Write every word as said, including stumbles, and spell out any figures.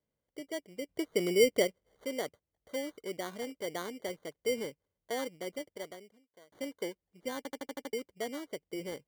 Ticket वित्त simulator सुलभ ठोस उदाहरण प्रदान कर सकते हैं और बजट प्रबंधन कौशल को ज्यादा बना सकते हैं।